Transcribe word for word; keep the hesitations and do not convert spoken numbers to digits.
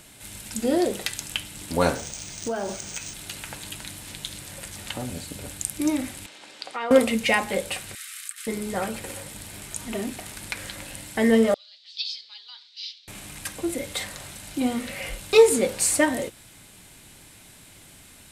Good. Well. Well. Fun, isn't it? Yeah. I want to jab it with a knife. I don't. And then you'll... This is my lunch. Was it? Yeah. Is it so?